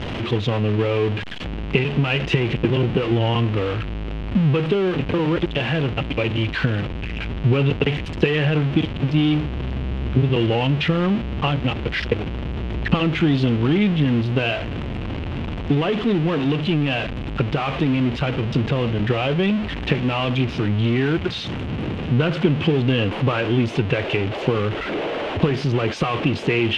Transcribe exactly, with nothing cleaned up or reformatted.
vehicles on the road, it might take a little bit longer. But they're, they're already ahead of B Y D currently. Whether they stay ahead of B Y D in the long term, I'm not sure. Countries and regions that likely weren't looking at adopting any type of intelligent driving technology for years, that's been pulled in by at least a decade for places like Southeast Asia.